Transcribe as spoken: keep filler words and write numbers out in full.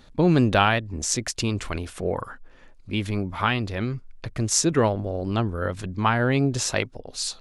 Bohemund died in sixteen twenty-four, leaving behind him a considerable number of admiring disciples.